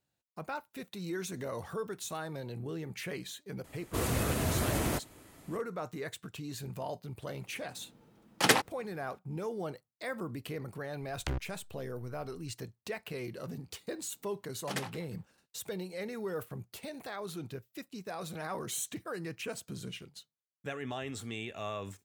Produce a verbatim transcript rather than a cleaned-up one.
About fifty years ago, Herbert Simon and William Chase, in the paper American Scientist, wrote about the expertise involved in playing chess. They pointed out no one ever became a grandmaster chess player without at least a decade of intense focus on the game, spending anywhere from ten thousand to fifty thousand hours staring at chess positions. That reminds me of